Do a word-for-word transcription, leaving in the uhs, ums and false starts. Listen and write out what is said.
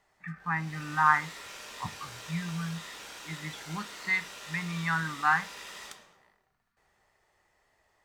to find the life of a human is which would save many young lives?